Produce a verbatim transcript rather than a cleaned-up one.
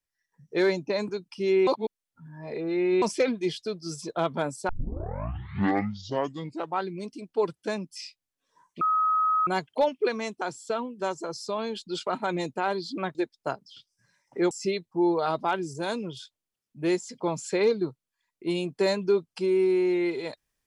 eu entendo que o Conselho de Estudos Avançados realizado um trabalho muito importante na complementação das ações dos parlamentares e dos deputados. Eu participo há vários anos desse conselho e entendo que